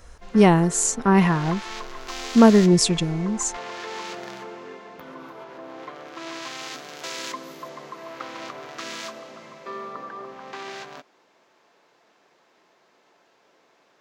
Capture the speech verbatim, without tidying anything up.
"Yes, I have," muttered Mister Jones.